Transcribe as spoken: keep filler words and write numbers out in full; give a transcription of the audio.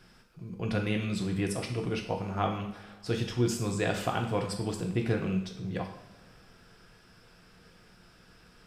Unternehmen, so wie wir jetzt auch schon drüber gesprochen haben, solche Tools nur sehr verantwortungsbewusst entwickeln und irgendwie auch